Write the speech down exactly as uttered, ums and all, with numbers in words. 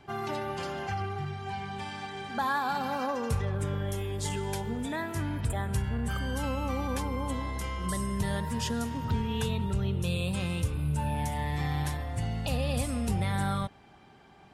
Bao đời ruộng nắng cằn khô, mình nên sớm khuya nuôi mẹ già. Em nào